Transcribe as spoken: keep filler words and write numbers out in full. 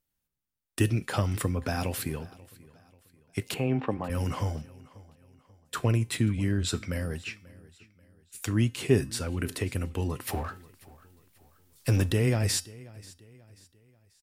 didn't come from a battlefield. It came from my own home. twenty-two years of marriage. Three kids I would have taken a bullet for. And the day I